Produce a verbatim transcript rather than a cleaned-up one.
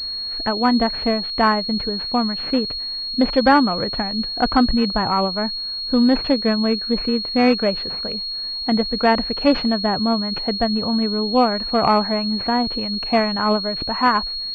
At one deck sheriff's dive into his former seat, Mister Brownlow returned, accompanied by Oliver, whom Mister Grimwig received very graciously, and if the gratification of that moment had been the only reward for all her anxiety and care in Oliver's behalf,